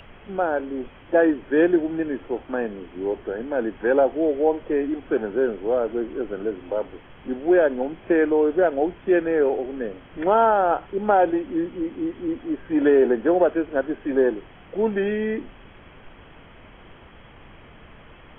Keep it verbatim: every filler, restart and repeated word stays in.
imali kayiveli ku-Ministry of Mines yodwa, imali ivela kuwo konke imisebenzi eyenziwayo ezweni leZimbabwe, ibuya ngomthelo, ibuya ngokutshiyeneyo okuningi. Nxa imali isilele njengoba sesingathi isilele kuli